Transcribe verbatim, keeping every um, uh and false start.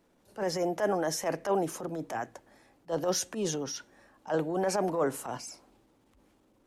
Presenten una certa uniformitat, de dos pisos, algunes amb golfes.